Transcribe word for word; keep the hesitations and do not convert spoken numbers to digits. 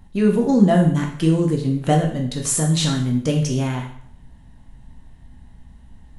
You have all known that gilded envelopment of sunshine and dainty air.